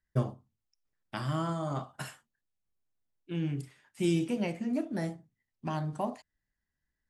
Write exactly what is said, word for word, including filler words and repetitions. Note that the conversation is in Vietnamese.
Rồi. Đó. Ừ. Thì cái ngày thứ nhất này bạn có thể